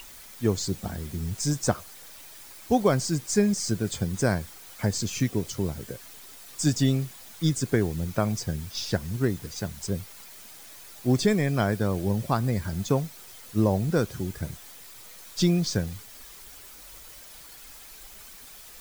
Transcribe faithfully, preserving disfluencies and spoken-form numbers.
又是百灵之长。不管是真实的存在还是虚构出来的，至今一直被我们当成祥瑞的象征。五千年来的文化内涵中，龙的图腾、精神